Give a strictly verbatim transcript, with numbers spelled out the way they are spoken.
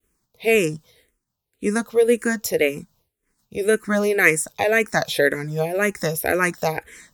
Hey, you look really good today. You look really nice. I like that shirt on you. I like this. I like that.